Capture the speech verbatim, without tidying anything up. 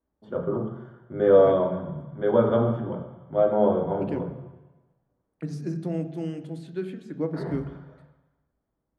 c'est un peu long. Mais, Ouais. euh, mais ouais, vraiment film, ouais. Ouais, non, euh, vraiment Ok. cool, ouais. Et c- et ton, ton, ton style de film, c'est quoi? Parce que